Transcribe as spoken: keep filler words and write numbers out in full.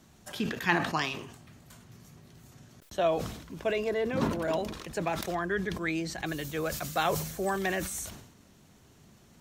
Keep it kind of plain. So I'm putting it in a grill. It's about four hundred degrees. I'm going to do it about four minutes